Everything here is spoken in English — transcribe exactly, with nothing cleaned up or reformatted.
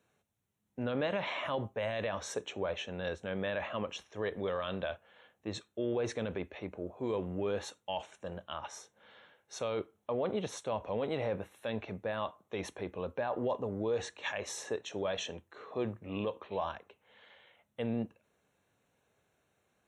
No matter how bad our situation is, no matter how much threat we're under, there's always going to be people who are worse off than us. So I want you to stop. I want you to have a think about these people, about what the worst case situation could look like. And